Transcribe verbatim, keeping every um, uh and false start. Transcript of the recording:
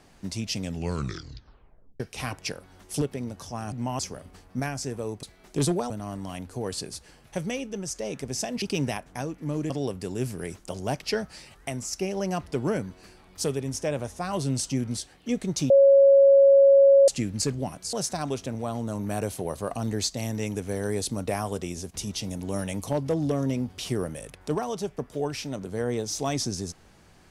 teaching and learning, capture, flipping the cloud classroom, massive open. There's a well in online courses have made the mistake of essentially taking that outmoded model of delivery, the lecture, and scaling up the room so that instead of a thousand students, you can teach students at once. An established and well-known metaphor for understanding the various modalities of teaching and learning called the learning pyramid. The relative proportion of the various slices is